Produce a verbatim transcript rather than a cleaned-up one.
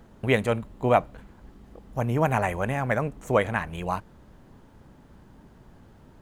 เหวี่ยงจนกูแบบวันนี้วันอะไรวะเนี่ยทำไมต้องซวยขนาดนี้วะ